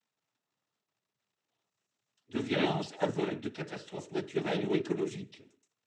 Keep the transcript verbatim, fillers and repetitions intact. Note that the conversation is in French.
de violence, aveugle, de catastrophes naturelles ou écologiques.